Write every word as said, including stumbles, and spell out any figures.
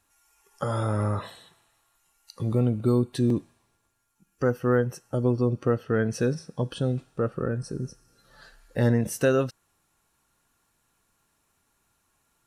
uh, I'm gonna go to preference, Ableton preferences, option preferences, and instead of